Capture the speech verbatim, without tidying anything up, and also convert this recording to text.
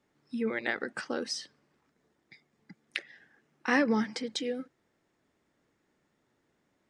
You were never close. I wanted you.